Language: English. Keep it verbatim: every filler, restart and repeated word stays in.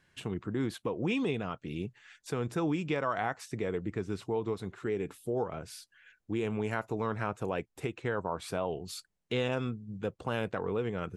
we produce, but we may not be. So until we get our acts together, because this world wasn't created for us, we and we have to learn how to like take care of ourselves and the planet that we're living on at the